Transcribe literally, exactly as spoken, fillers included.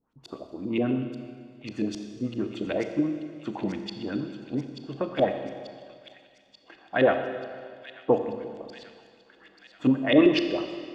zu abonnieren, dieses Video zu liken, zu kommentieren und zu verbreiten. Ah ja, doch noch etwas. Zum Einstand